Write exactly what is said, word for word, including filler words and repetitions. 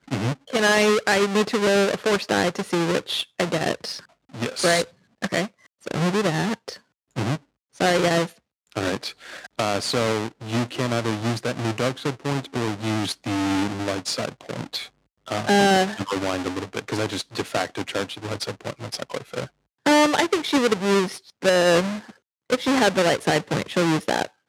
Mm-hmm. Can I, I need to roll a force die to see which I get. Yes. Right? Okay. So we'll do that. Mm-hmm. Sorry, guys. All right. Uh, so you can either use that new dark side point or use the light side point. Um, uh, rewind a little bit, because I just de facto charged the light side point, and that's not quite fair. Um, I think she would have used the... If she had the light side point, she'll use that.